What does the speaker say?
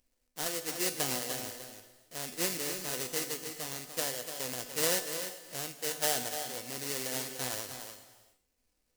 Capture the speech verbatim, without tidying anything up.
I was a good man, and in this I was able to find solace for myself and for Alma for many a long time.